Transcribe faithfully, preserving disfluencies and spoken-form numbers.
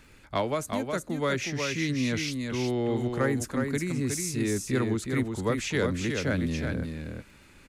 А у вас нет, а у вас такого, нет ощущения, такого ощущения, что в украинском, украинском кризисе, кризисе первую скрипку вообще англичане, англичане